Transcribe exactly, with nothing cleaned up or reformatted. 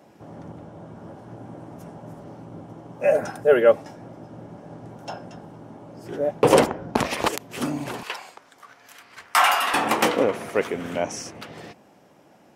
Yeah, there we go. See that? What a freaking mess.